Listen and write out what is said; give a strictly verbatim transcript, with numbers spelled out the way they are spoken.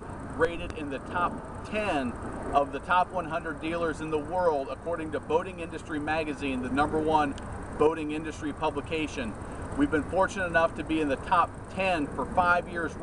rated in the top ten of the top one hundred dealers in the world, according to Boating Industry Magazine, the number one boating industry publication. We've been fortunate enough to be in the top ten for five years